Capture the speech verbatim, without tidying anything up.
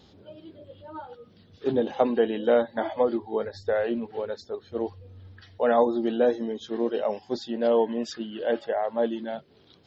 إن الحمد لله نحمده ونستعينه ونستغفره ونعوذ بالله من شرور أنفسنا ومن سيئات أعمالنا